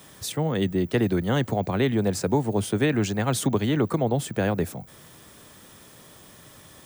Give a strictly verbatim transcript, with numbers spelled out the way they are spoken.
et des Calédoniens. Et pour en parler, Lionel Szabó, vous recevez le général Soubrier, le commandant supérieur des Fangs.